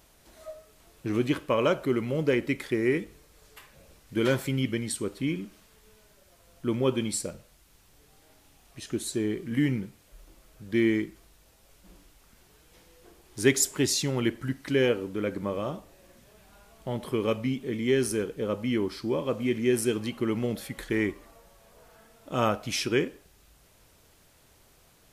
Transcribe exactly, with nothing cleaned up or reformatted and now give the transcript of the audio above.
Je veux dire par là que le monde a été créé de l'infini béni soit-il le mois de Nissan, puisque c'est l'une des expressions les plus claires de la Gemara entre Rabbi Eliezer et Rabbi Yehoshua. Rabbi Eliezer dit que le monde fut créé à Tishrei